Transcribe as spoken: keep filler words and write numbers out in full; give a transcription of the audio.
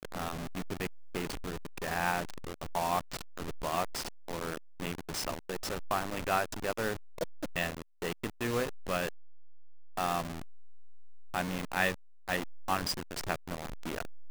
Um, you could make a case for the Jazz, or the Hawks, or the Bucks, or maybe the Celtics have finally got together and they could do it. But um, I mean, I I honestly just have no idea.